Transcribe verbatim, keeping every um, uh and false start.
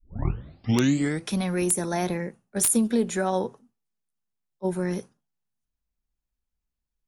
Player can erase a letter or simply draw over it.